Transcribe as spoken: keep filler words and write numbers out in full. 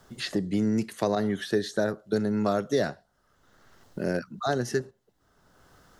işte binlik falan yükselişler dönemi vardı ya. Ee, maalesef